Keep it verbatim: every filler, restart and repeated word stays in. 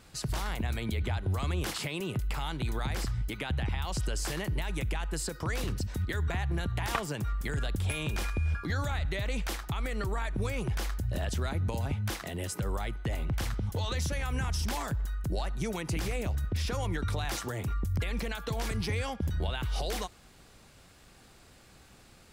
It's fine. I mean, you got Rummy and Cheney and Condi Rice. You got the House, the Senate, now you got the Supremes. You're batting a thousand. You're the king. Well, you're right, Daddy. I'm in the right wing. That's right, boy, and it's the right thing. Well, they say I'm not smart. What? You went to Yale. Show them your class ring. Then can I throw them in jail? Well, now, hold on.